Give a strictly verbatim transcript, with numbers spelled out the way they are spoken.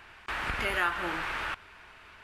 Terra Home.